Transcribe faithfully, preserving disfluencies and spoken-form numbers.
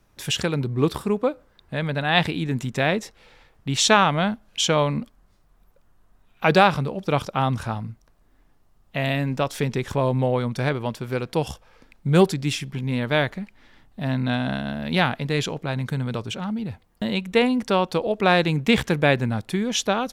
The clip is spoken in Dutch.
verschillende bloedgroepen, hè, met een eigen identiteit, die samen zo'n uitdagende opdracht aangaan. En dat vind ik gewoon mooi om te hebben, want we willen toch multidisciplinair werken. En uh, ja, in deze opleiding kunnen we dat dus aanbieden. Ik denk dat de opleiding dichter bij de natuur staat.